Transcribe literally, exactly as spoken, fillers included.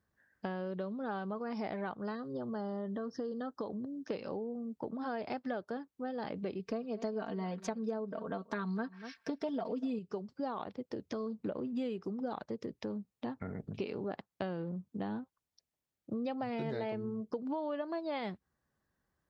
Ừ, đúng rồi, mối quan hệ rộng lắm, nhưng mà đôi khi nó cũng, kiểu, cũng hơi áp lực á, với lại bị cái người ta gọi là trăm dâu đổ đầu tằm á, cứ cái lỗi gì cũng gọi tới tụi tôi, lỗi gì cũng gọi tới tụi tôi, đó, À. kiểu vậy. Ừ, đó. Nhưng Tính mà ra cũng làm cũng vui lắm á nha.